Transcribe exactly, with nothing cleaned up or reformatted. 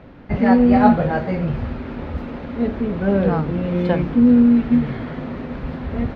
आप बनाते नहीं।